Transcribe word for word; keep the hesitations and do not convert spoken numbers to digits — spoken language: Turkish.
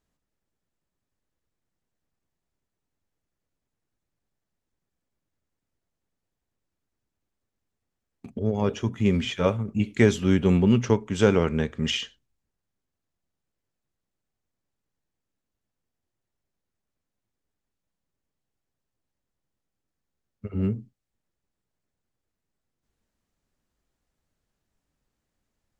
Oha, çok iyiymiş ya. İlk kez duydum bunu. Çok güzel örnekmiş. Hı hı.